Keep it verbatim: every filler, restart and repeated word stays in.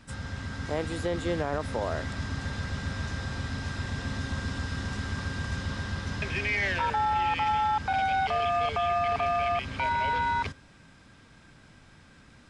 Andrews Engine nine oh four. Engineer,